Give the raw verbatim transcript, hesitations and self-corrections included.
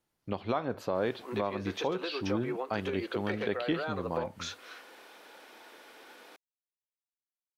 Noch lange Zeit waren die Volksschulen Einrichtungen der Kirchengemeinden.